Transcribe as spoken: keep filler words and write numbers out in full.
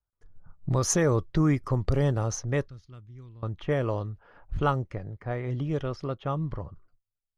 Moseo tuj komprenas, metas la violonĉelon flanken kaj eliras la ĉambron.